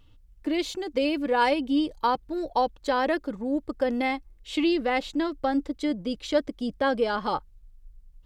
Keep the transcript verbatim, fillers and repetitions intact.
कृश्ण देव राय गी आपूं औपचारक रूप कन्नै श्री वैश्णव पंथ च दीक्षत कीता गेआ हा।